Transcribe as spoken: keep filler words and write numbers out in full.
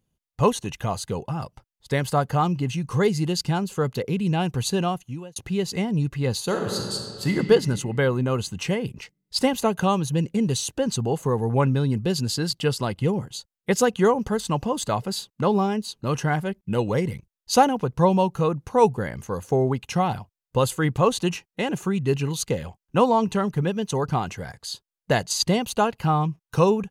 Postage costs go up. Stamps dot com gives you crazy discounts for up to eighty-nine percent off U S P S and U P S services, so your business will barely notice the change. Stamps dot com has been indispensable for over one million businesses just like yours. It's like your own personal post office. No lines, no traffic, no waiting. Sign up with promo code PROGRAM for a four-week trial, plus free postage and a free digital scale. No long-term commitments or contracts. That's Stamps dot com, code